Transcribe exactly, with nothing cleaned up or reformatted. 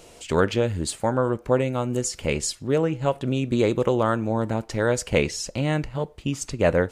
Georgia, whose former reporting on this case really helped me be able to learn more about Tara's case and help piece together